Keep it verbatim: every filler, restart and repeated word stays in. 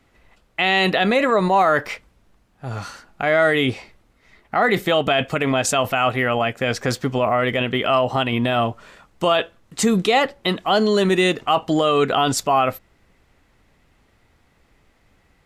And I made a remark. Ugh, I already, I already feel bad putting myself out here like this because people are already going to be, oh, honey, no. But to get an unlimited upload on Spotify,